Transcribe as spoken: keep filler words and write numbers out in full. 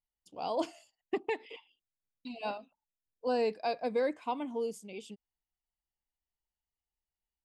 as well. Yeah. Like, a a very common hallucination